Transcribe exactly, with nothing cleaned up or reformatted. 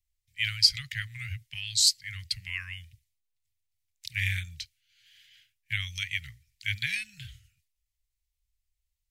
you know, I said, okay, I'm going to hit balls, you know, tomorrow and, you know, I'll let you know. And then